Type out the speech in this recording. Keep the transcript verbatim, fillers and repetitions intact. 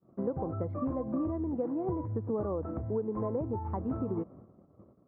لكم تشكيلة كبيرة من جميع الاكسسوارات ومن ملابس حديث الوجه.